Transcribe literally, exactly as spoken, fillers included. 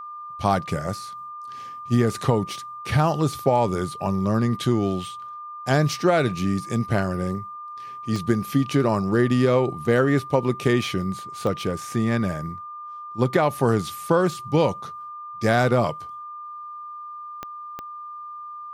podcasts. He has coached countless fathers on learning tools and strategies in parenting. He's been featured on radio, various publications such as C N N. Look out for his first book, Dad Up.